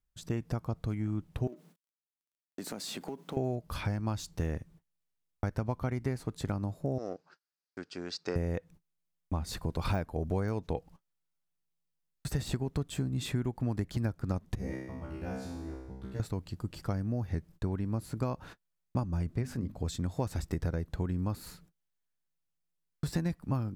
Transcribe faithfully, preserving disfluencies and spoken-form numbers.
していたかというと、実は仕事を変えまして、変えたばかりでそちらの方を集中して、まあ、仕事早く覚えようと。そして仕事中に収録もできなくなって、あまりラジオやポッドキャストを聞く機会も減っておりますが、まあ、マイペースに更新の方はさせていただいております。そしてね、まあ、